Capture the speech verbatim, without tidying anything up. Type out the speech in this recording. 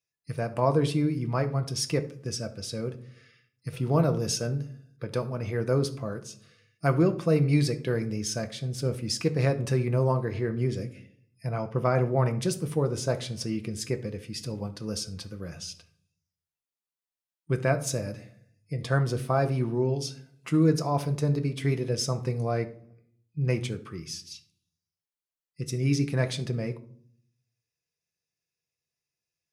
If that bothers you, you might want to skip this episode. If you want to listen, but don't want to hear those parts, I will play music during these sections, so if you skip ahead until you no longer hear music, and I'll provide a warning just before the section so you can skip it if you still want to listen to the rest. With that said, in terms of five E rules, druids often tend to be treated as something like nature priests. It's an easy connection to make.